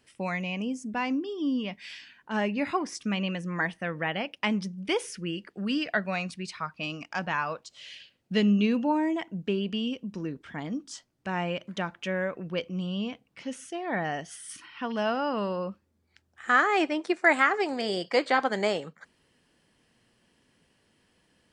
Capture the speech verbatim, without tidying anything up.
For Nannies by me, uh, your host. My name is Martha Reddick, and this week we are going to be talking about The Newborn Baby Blueprint by Doctor Whitney Caceres. Hello. Hi, thank you for having me. Good job on the name.